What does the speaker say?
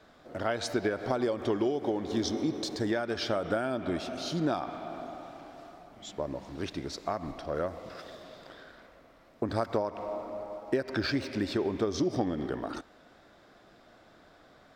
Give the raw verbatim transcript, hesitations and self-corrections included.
reiste der Paläontologe und Jesuit Teilhard de Chardin durch China. Es war noch ein richtiges Abenteuer und hat dort erdgeschichtliche Untersuchungen gemacht.